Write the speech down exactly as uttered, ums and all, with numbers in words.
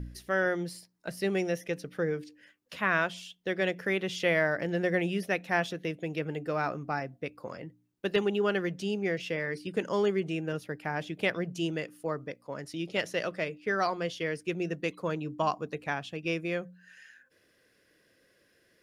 firms, assuming this gets approved, cash, they're going to create a share, and then they're going to use that cash that they've been given to go out and buy Bitcoin. But then when you want to redeem your shares, you can only redeem those for cash. You can't redeem it for Bitcoin. So you can't say, okay, here are all my shares. Give me the Bitcoin you bought with the cash I gave you.